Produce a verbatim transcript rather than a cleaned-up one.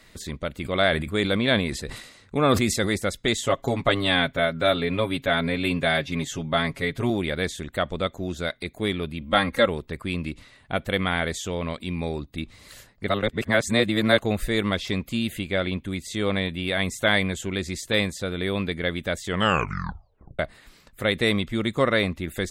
in particolare di quella milanese. Una notizia questa spesso accompagnata dalle novità nelle indagini su Banca Etruria. Adesso il capo d'accusa è quello di bancarotte, quindi a tremare sono in molti. Ne diventa conferma scientifica l'intuizione di Einstein sull'esistenza delle onde gravitazionali. Fra i temi più ricorrenti il